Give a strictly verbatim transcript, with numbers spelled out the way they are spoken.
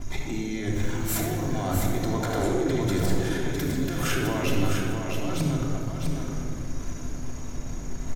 И форма этого, кто выглядит, это не так уж и важно.